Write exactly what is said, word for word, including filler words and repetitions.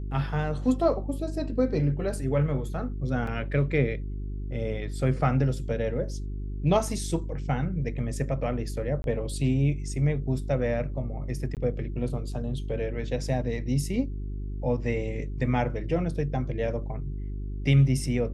Ajá, justo, justo este tipo de películas igual me gustan. O sea, creo que eh, soy fan de los superhéroes. No así súper fan de que me sepa toda la historia, pero sí, sí me gusta ver como este tipo de películas donde salen superhéroes, ya sea de D C o de, de Marvel. Yo no estoy tan peleado con Team D C o